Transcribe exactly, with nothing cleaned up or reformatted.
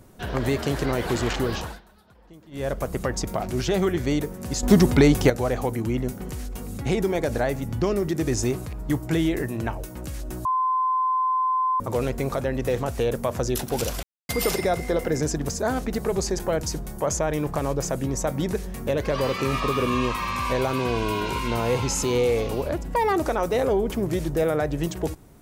Vamos ver quem que não é coisa aqui hoje. Quem que era pra ter participado. O Jerry Oliveira, Studio Play, que agora é Robbie Williams, Rei do Mega Drive, dono de D B Z e o Player Now. Agora nós temos um caderno de dez matérias para fazer com o programa. Muito obrigado pela presença de vocês. Ah, pedi para vocês passarem no canal da Sabine Sabida. Ela que agora tem um programinha é, lá no, na R C E. Vai lá no canal dela, o último vídeo dela lá de vinte e pouco.